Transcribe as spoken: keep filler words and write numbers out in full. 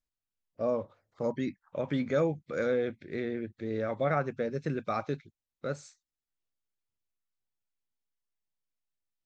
اه، فهو بي هو بيجاوب آه، ب- آه، بعبارة عن البيانات اللي بعتت له بس.